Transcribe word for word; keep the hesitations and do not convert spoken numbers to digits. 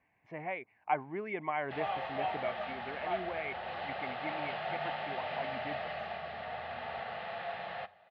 say, hey, I really admire this, this, and this about you. Is there any way you can give me a tip or two on how you did this?